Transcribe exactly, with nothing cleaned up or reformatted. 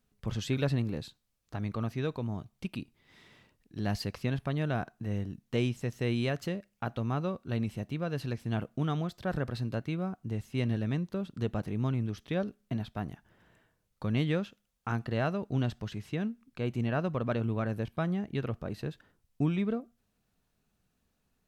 por sus siglas en inglés, también conocido como Tiki. La sección española del T I C C I H ha tomado la iniciativa de seleccionar una muestra representativa de cien elementos de patrimonio industrial en España. Con ellos han creado una exposición que ha itinerado por varios lugares de España y otros países. Un libro